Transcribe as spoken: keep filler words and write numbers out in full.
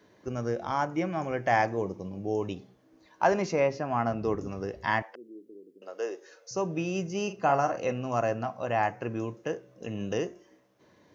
കൊടുക്കുന്നത് ആദ്യം നമ്മൾ ടാഗ് കൊടുക്കുന്നു ബോഡി, അതിനുശേഷമാണ് എന്ത് കൊടുക്കുന്നത് ആട്രിബ്യൂട്ട് കൊടുക്കുന്നത്. സോ ബി ജി കളർ എന്ന് പറയുന്ന ഒരു ആട്രിബ്യൂട്ട് ഉണ്ട്.